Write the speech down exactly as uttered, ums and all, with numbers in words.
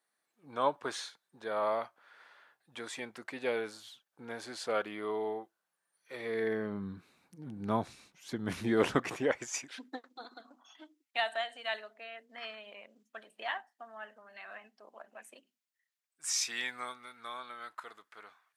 No, pues ya yo siento que ya es necesario... em, no, se me olvidó lo que te iba a decir. ¿Qué vas a decir algo que de policía, como algún evento o algo así? Sí, no, no, no, no me acuerdo, pero,